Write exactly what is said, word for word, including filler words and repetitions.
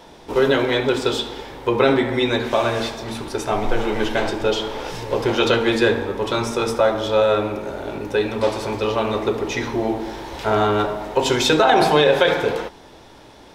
Odpowiednia umiejętność też w obrębie gminy chwalenia się tymi sukcesami, tak żeby mieszkańcy też o tych rzeczach wiedzieli, bo często jest tak, że te innowacje są wdrażane na tle po cichu. E, oczywiście dają swoje efekty.